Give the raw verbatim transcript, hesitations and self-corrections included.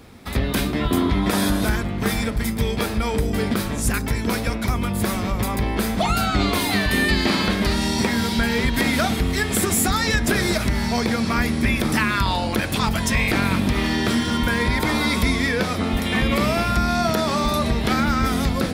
That way the people would know exactly where you're coming from. You may be up in society, or you might be down in poverty. You may be here and all around.